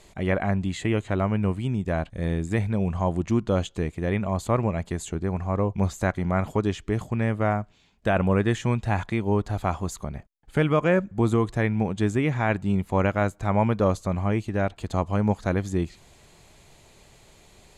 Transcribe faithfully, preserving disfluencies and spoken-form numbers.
اگر اندیشه یا کلام نوینی در ذهن اونها وجود داشته که در این آثار منعکس شده، اونها رو مستقیما خودش بخونه و در موردشون تحقیق و تفحص کنه. فی‌الواقع بزرگترین معجزه هر دین، فارغ از تمام داستان‌هایی که در کتاب‌های مختلف ذکر